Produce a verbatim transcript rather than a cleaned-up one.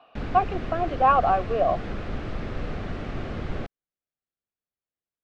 If I can find it out, I will.